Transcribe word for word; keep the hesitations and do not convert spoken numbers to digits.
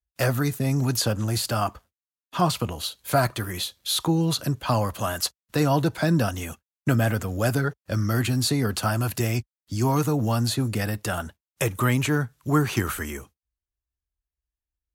everything would suddenly stop. Hospitals, factories, schools, and power plants, they all depend on you. No matter the weather, emergency, or time of day, you're the ones who get it done. At Grainger, we're here for you.